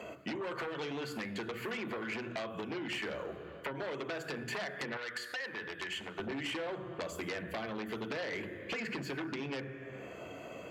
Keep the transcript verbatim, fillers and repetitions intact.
You are currently listening to the free version of The News Show. For more of the best in tech in our expanded edition of The News Show, plus the and finally for the day, please consider being a